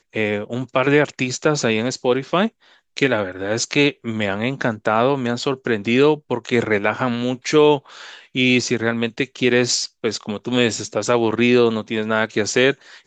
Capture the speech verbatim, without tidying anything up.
eh, un par de artistas ahí en Spotify que la verdad es que me han encantado, me han sorprendido porque relajan mucho y si realmente quieres, pues como tú me dices, estás aburrido, no tienes nada que hacer